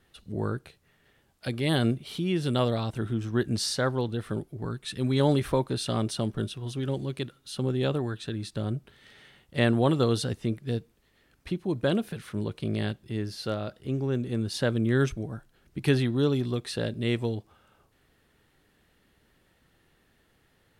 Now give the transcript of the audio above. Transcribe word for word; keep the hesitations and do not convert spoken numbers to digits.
work. Again, he's another author who's written several different works, and we only focus on some principles. We don't look at some of the other works that he's done. And one of those I think that people would benefit from looking at is uh, England in the Seven Years' War, because he really looks at naval